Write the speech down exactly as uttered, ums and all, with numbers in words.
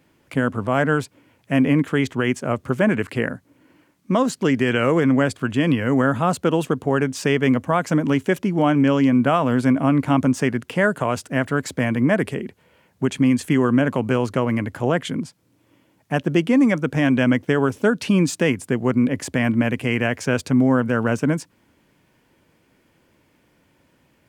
care providers, and increased rates of preventative care. Mostly ditto in West Virginia, where hospitals reported saving approximately fifty-one million dollars in uncompensated care costs after expanding Medicaid, which means fewer medical bills going into collections. At the beginning of the pandemic, there were thirteen states that wouldn't expand Medicaid access to more of their residents.